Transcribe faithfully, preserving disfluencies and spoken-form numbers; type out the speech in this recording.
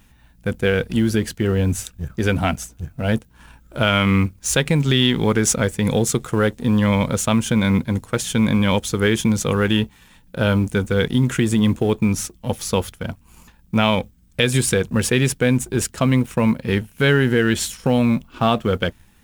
that the user experience yeah. is enhanced, yeah. right? Um, secondly, what is, I think, also correct in your assumption and, and question in your observation is already um, the, the increasing importance of software. Now, as you said, Mercedes-Benz is coming from a very, very strong hardware background.